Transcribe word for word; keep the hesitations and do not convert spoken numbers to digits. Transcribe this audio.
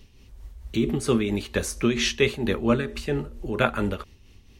Ebenso wenig das Durchstechen der Ohrläppchen oder andere.